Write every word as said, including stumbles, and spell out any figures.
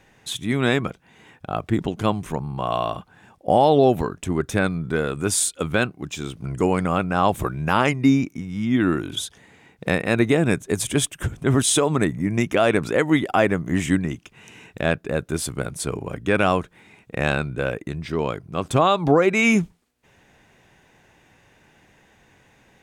You name it. Uh, people come from uh, all over to attend uh, this event, which has been going on now for ninety years. And, and again, it's it's just, there were so many unique items. Every item is unique at, at this event. So uh, get out and uh, enjoy. Now, Tom Brady